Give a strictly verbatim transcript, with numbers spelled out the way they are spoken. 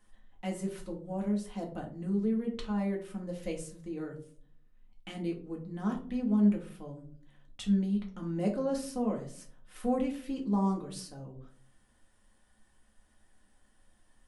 as if the waters had but newly retired from the face of the earth. And it would not be wonderful to meet a megalosaurus forty feet long or so,